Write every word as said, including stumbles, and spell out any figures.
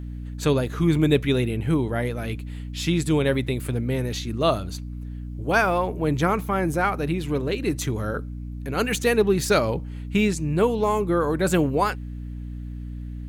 So like, who's manipulating who, right? Like, she's doing everything for the man that she loves. Well, when John finds out that he's related to her, and understandably so, he's no longer or doesn't want